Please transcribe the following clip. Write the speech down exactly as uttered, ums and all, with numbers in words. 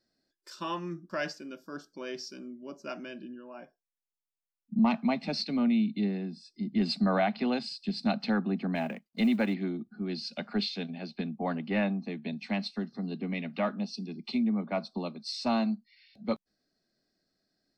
come Christ in the first place, and what's that meant in your life? My my testimony is is miraculous, just not terribly dramatic. Anybody who who is a Christian has been born again. They've been transferred from the domain of darkness into the kingdom of God's beloved Son. But